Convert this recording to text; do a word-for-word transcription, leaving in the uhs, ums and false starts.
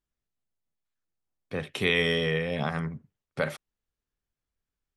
perché ehm, per